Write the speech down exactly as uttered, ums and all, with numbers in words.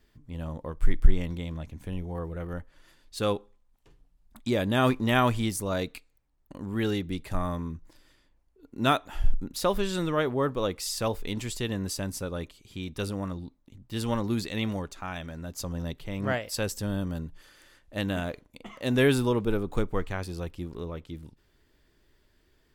you know, or pre pre Endgame, like Infinity War or whatever. So yeah, now now he's like really become not selfish isn't the right word, but like self-interested in the sense that like he doesn't want to he doesn't want to lose any more time, and that's something that Kang right. says to him, and and uh and there's a little bit of a quip where Cassie's like you like you